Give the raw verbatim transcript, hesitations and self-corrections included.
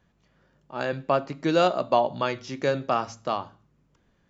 I am particular about my Chicken Pasta